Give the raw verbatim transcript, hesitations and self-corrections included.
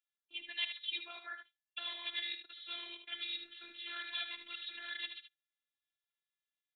Need the next cube over. So, I mean, since you're a heavy listener, it's